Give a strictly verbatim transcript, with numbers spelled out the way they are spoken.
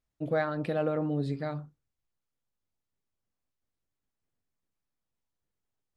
comunque anche la loro musica.